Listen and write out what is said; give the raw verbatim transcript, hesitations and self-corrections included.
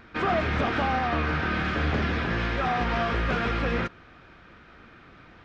From the fall,